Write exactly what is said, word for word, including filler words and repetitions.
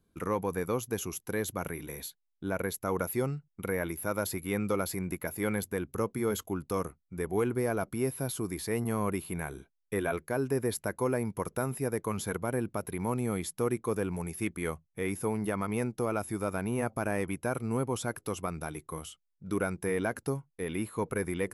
robo de dos de sus tres barriles. La restauración, realizada siguiendo las indicaciones del propio escultor, devuelve a la pieza su diseño original. El alcalde destacó la importancia de conservar el patrimonio histórico del municipio e hizo un llamamiento a la ciudadanía para evitar nuevos actos vandálicos. Durante el acto, el hijo predilecto